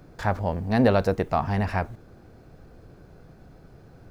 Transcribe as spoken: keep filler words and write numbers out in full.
ครับผมงั้นเดี๋ยวเราจะติดต่อให้นะครับ